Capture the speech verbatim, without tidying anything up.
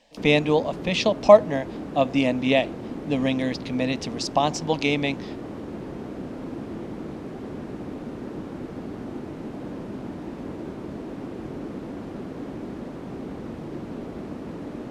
FanDuel, official partner of the N B A. The Ringer is committed to responsible gaming.